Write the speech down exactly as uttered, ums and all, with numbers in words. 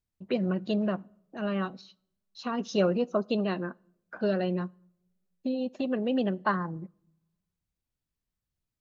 เปลี่ยนมากินแบบอะไรอะชาเขียวที่เขากินกันอะคืออะไรนะที่ที่มันไม่มีน้ำตาล